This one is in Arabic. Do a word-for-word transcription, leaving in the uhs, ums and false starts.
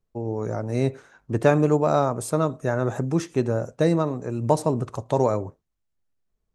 ويعني ايه بتعمله بقى؟ بس انا يعني ما بحبوش كده، دايما البصل بتكتره قوي.